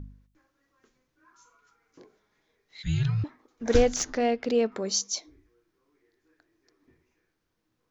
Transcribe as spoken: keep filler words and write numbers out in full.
фильм брестская крепость